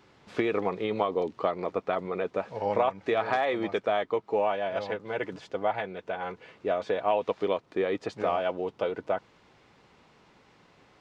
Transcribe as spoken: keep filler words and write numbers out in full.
firman imagon kannalta tämmöinen, että on, rattia on, häivytetään koko ajan ja joo. se merkitystä vähennetään ja se autopilotti ja itsestään ajavuutta yritetään